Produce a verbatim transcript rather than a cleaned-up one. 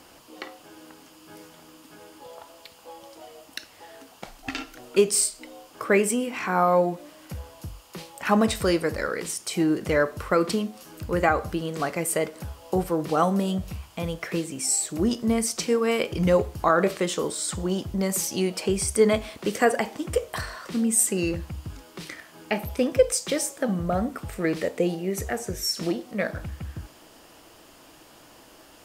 It's crazy how how much flavor there is to their protein without being, like I said, overwhelming, any crazy sweetness to it, no artificial sweetness you taste in it, because I think, let me see, I think it's just the monk fruit that they use as a sweetener.